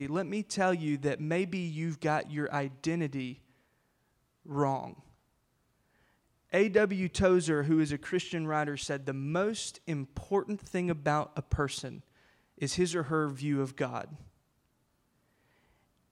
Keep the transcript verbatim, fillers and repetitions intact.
let me tell you that maybe you've got your identity wrong. A W Tozer, who is a Christian writer, said the most important thing about a person is his or her view of God.